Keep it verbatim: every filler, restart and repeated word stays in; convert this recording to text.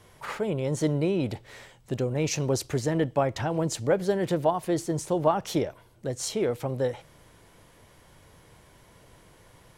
Ukrainians in need. The donation was presented by Taiwan's representative office in Slovakia. Let's hear from the